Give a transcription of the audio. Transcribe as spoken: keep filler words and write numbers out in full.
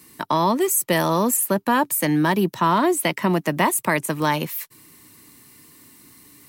all the spills, slip-ups, and muddy paws that come with the best parts of life.